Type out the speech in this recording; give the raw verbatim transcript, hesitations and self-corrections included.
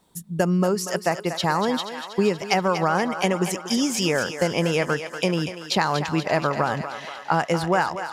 the most effective challenge we have ever run, and it was easier than any ever any challenge we've ever run uh, as well.